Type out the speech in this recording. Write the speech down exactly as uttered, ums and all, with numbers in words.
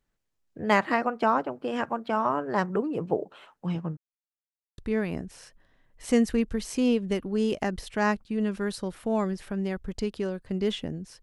Nạt hai con chó trong khi hai con chó làm đúng nhiệm vụ của hai con. Experience. Since we perceive that we abstract universal forms from their particular conditions,